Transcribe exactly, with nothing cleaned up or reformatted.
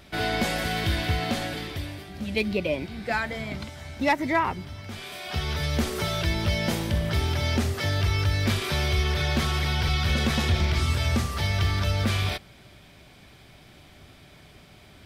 You did get in. You got in. You got the job.